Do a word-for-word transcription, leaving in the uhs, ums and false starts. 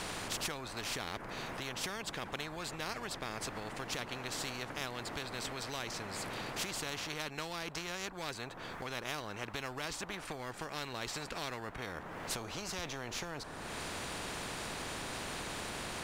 chose the shop, the insurance company was not responsible for checking to see if Alan's business was licensed. She says she had no idea it wasn't, or that Alan had been arrested before for unlicensed auto repair. So he's had your insurance